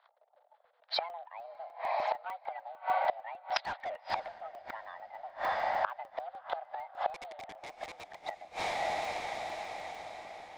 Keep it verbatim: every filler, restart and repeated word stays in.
Channel ஐந்து செவ்வாய்க்கிழமை right ஸ்டாப்பில் செல்போனுக்கான அளவுகளை அதன் தேவைக்கேற்ப சேவையிலிருந்து பிரிந்து பெற்றது.